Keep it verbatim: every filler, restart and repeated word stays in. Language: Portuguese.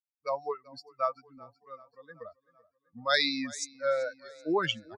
dar uma, uma estudada de novo para lembrar. Mas uh, hoje, a